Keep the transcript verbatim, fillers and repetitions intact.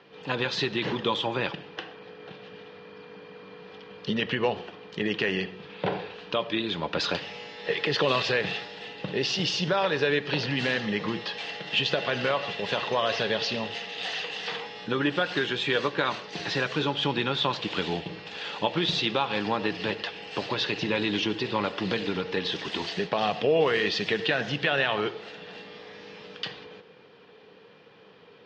a versé des gouttes dans son verre. Il n'est plus bon. Il est caillé. Tant pis, je m'en passerai. Et qu'est-ce qu'on en sait? Et si Simard les avait prises lui-même, les gouttes, juste après le meurtre, pour faire croire à sa version? N'oublie pas que je suis avocat. C'est la présomption d'innocence qui prévaut. En plus, Simard est loin d'être bête. Pourquoi serait-il allé le jeter dans la poubelle de l'hôtel, ce couteau? Ce n'est pas un pro et c'est quelqu'un d'hyper nerveux.